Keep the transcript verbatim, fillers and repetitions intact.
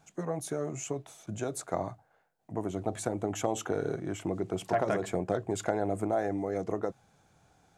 Biorąc, ja już od dziecka, bo wiesz, jak napisałem tę książkę, jeśli mogę też pokazać tak, tak. ją, tak? Mieszkania na wynajem, moja droga